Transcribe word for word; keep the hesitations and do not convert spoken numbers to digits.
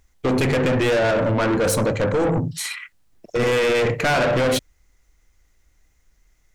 eu tenho que atender a uma ligação daqui a pouco. É, cara, eu acho